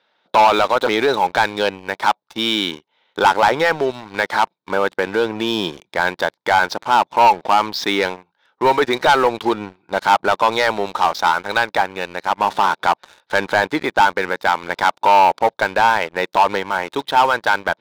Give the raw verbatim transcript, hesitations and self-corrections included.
ตอนเราก็จะมีเรื่องของการเงินนะครับที่หลากหลายแง่มุมนะครับไม่ว่าจะเป็นเรื่องหนี้การจัดการสภาพคล่องความเสี่ยงรวมไปถึงการลงทุนนะครับแล้วก็แง่มุมข่าวสารทางด้านการเงินนะครับมาฝากกับแฟนๆที่ติดตามเป็นประจำนะครับก็พบกันได้ในตอนใหม่ๆทุกเช้าวันจันทร์แบบ